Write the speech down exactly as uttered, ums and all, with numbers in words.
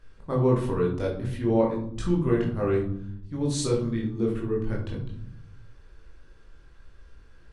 my word for it, that if you are in too great a hurry, you will certainly live to repent it.